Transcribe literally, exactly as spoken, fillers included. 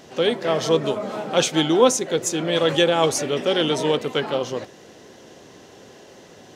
Tai, ką žadu. Aš viliuosi, kad Seime yra geriausia vieta realizuoti tai, ką žadu.